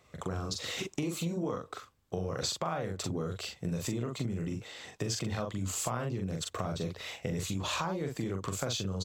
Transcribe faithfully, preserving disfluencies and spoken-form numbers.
backgrounds. If you work or aspire to work in the theater community, this can help you find your next project. And if you hire theater professionals,